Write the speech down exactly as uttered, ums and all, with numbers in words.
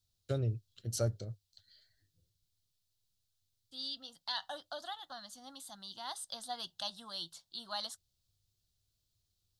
Shonen, exacto. Sí, mis, ah, o- otra recomendación de mis amigas es la de Kaiju ocho. Igual es